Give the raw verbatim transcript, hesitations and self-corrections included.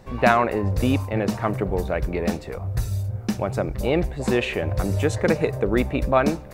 down as deep and as comfortable as I can get into. Once I'm in position, I'm just gonna hit the repeat button